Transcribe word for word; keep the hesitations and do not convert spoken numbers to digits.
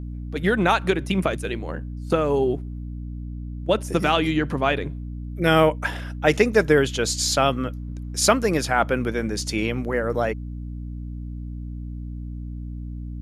but you're not good at team fights anymore. So what's the value you're providing? No, I think that there's just some something has happened within this team where like